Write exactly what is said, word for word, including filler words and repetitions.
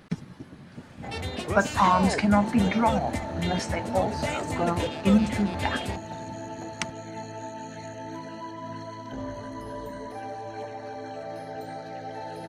But arms cannot be drawn unless they also go into battle.